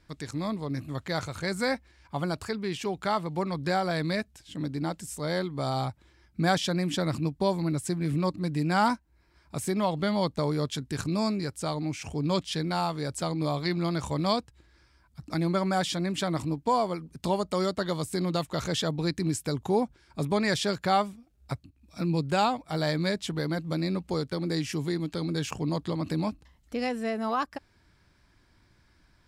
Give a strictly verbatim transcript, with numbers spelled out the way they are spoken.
בתכנון, ועוד נתווכח אחרי זה, אבל נתחיל באישור קו, ובוא נודע על האמת, שמדינת ישראל, במאה השנים שאנחנו פה ומנסים לבנות מדינה, עשינו הרבה מאוד טעויות של תכנון, יצרנו שכונות שינה ויצרנו ערים לא נכונות. אני אומר מאה שנים שאנחנו פה, אבל את רוב הטעויות אגב עשינו דווקא אחרי שהבריטים הסתלקו. אז בוא ניישר קו, מודע על האמת שבאמת בנינו פה יותר מדי יישובים, יותר מדי שכונות לא מתאימות. תראה, זה נורא...